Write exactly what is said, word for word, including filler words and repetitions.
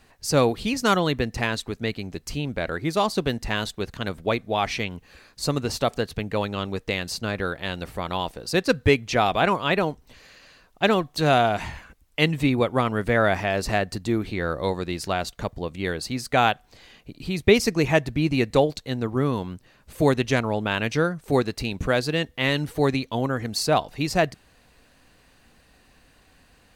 So he's not only been tasked with making the team better, he's also been tasked with kind of whitewashing some of the stuff that's been going on with Dan Snyder and the front office. It's a big job. I don't, I don't, I don't uh, envy what Ron Rivera has had to do here over these last couple of years. He's got, he's basically had to be the adult in the room for the general manager, for the team president, and for the owner himself. He's had